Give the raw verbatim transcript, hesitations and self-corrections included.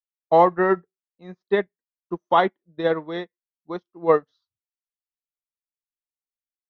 ordered instead to fight their way westwards.